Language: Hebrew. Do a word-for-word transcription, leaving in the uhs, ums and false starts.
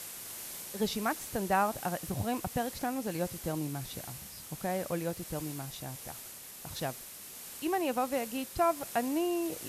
רשימת סטנדרט, זוכרים, הפרק שלנו זה להיות יותר ממה שאת, אוקיי? או להיות יותר ממה שאתה. עכשיו, אם אני אבוא ואגיד, טוב, אני,